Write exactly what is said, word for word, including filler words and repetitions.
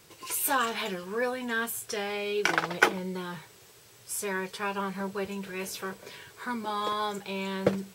So I've had a really nice day. We went and uh, Sarah tried on her wedding dress for her mom, and